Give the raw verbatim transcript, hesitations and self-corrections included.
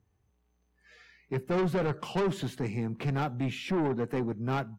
If those that are closest to him cannot be sure that they would not